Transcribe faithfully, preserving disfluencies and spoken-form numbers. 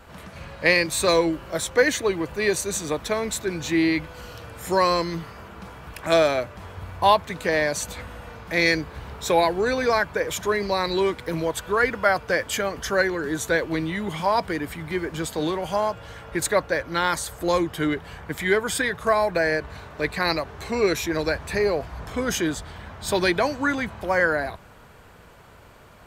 And so, especially with this, this is a tungsten jig from uh, Opticast. And so I really like that streamlined look. And what's great about that chunk trailer is that when you hop it, if you give it just a little hop, it's got that nice flow to it. If you ever see a crawdad, they kind of push, you know, that tail pushes, so they don't really flare out.